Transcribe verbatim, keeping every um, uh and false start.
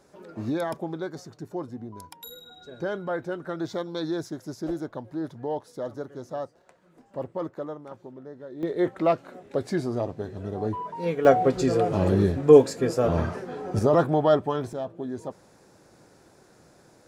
ये आपको मिलेगा सिक्सटी फोर जी बी में, टेन बाई टेन कंडीशन में। ये sixty series complete box charger के साथ पर्पल कलर में आपको मिलेगा। ये एक लाख पच्चीस हज़ार रुपये का मेरे भाई, एक लाख पच्चीस हज़ार बॉक्स के साथ। ज़रक मोबाइल पॉइंट से आपको ये सब